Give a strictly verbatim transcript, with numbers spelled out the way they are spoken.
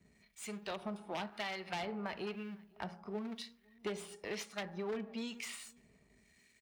sind da von Vorteil, weil man eben aufgrund des Östradiol-Peaks